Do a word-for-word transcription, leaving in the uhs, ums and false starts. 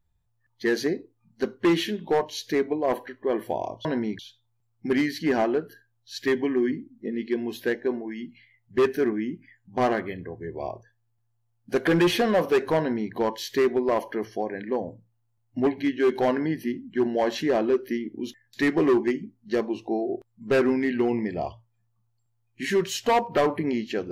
जैसे the patient got stubble after twelve hours, मरीज की हालत स्टेबल हुई यानी कि मुस्तहकम हुई, बेहतर हुई बारह घंटों के बाद। The condition of the economy got stubble after foreign loan, मुल्क की जो इकोनॉमी थी, जो मुआशी हालत थी, उस स्टेबल हो गई जब उसको बैरूनी लोन मिला। You should stop doubting each other,